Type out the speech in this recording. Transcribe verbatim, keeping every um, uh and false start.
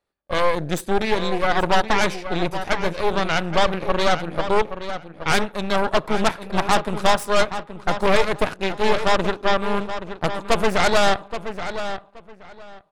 الدستورية الأربعة عشر اللي تتحدث أيضا عن باب الحريات والحقوق، عن أنه أكو محاكم خاصة، أكو هيئة تحقيقية خارج القانون، أكو قفز على